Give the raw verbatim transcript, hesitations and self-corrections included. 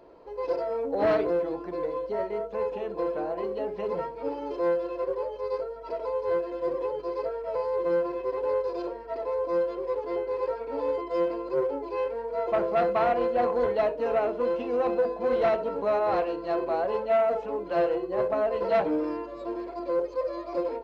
Oi, știu când metele trece butoare de fene. Пошла барыня гулять, и разучила буквуять. Барыня, барыня, сударыня, барыня.